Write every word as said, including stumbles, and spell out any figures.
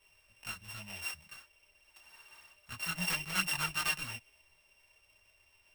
대구 상하였습니다. 백세기 정부는 지난달에도